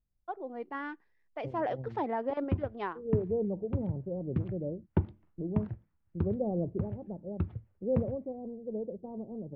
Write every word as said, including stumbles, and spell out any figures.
tốt của người ta. Tại sao lại cứ phải là game mới được nhở? Game nó cũng làm cho em được những cái đấy, đúng không? Thì vấn đề là chị đang áp đặt em, game nó cũng cho em những cái đấy, tại sao mà em lại phải